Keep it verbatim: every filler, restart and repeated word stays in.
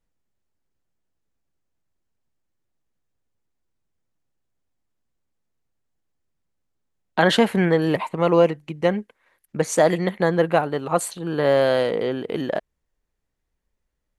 انا شايف ان الاحتمال وارد جدا، بس قال ان احنا هنرجع للعصر ال ال ال